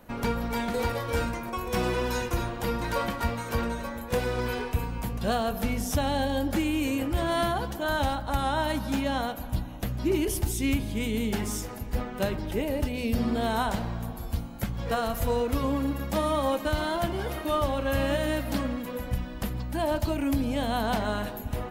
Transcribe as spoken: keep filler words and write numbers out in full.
Τα βυζαντινά τα Άγια της ψυχής τα κερινά τα φορούν όταν χορεύουν τα κορμιά